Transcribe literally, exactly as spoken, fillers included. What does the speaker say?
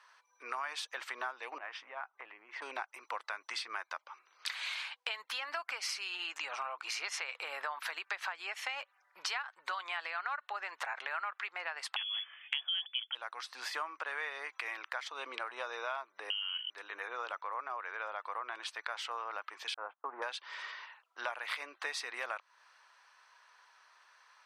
no es el final de una, es ya el inicio de una importantísima etapa. Entiendo que si Dios no lo quisiese, eh, don Felipe fallece, ya doña Leonor puede entrar, Leonor primera de España. La Constitución prevé que en el caso de minoría de edad de, del heredero de la corona, o heredera de la corona, en este caso la princesa de Asturias, la regente sería la